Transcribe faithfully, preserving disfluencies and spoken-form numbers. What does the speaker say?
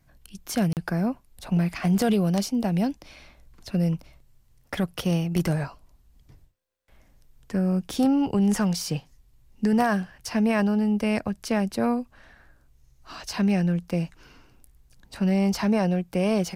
있지 않을까요? 정말 간절히 원하신다면 저는 그렇게 믿어요. 또 김운성씨, 누나 잠이 안 오는데 어찌하죠? 잠이 안 올 때, 저는 잠이 안 올 때